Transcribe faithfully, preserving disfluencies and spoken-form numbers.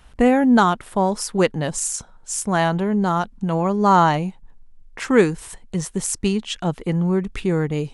Bear not false witness, slander not nor lie. Truth is the speech of inward purity.